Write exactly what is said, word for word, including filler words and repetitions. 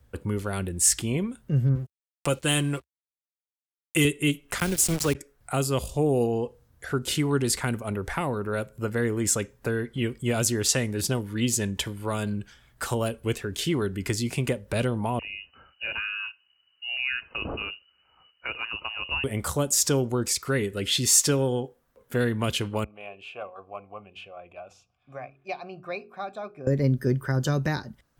like move around and scheme. Mm-hmm. But then it it kind of seems like as a whole, her keyword is kind of underpowered, or at the very least, like there, you, you as you were saying, there's no reason to run Colette with her keyword because you can get better models. And Colette still works great. Like she's still very much a one man show or one woman show, I guess. Right. Yeah. I mean, great crowds are good and good crowds are bad.